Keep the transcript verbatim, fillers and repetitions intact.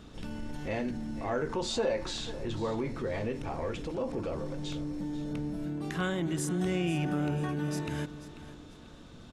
And Article six is where we granted powers to local governments. Kindest neighbors.